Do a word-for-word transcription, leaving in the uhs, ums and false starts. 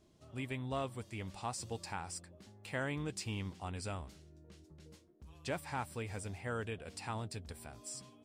leaving Love with the impossible task, carrying the team on his own. Jeff Hafley has inherited a talented defense.